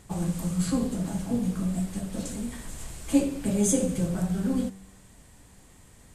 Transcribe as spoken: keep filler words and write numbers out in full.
Ho conosciuto da alcuni commentatori che, per esempio, quando lui